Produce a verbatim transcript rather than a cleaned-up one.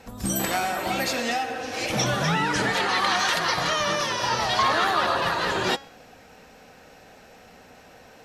자, 컬렉션이야?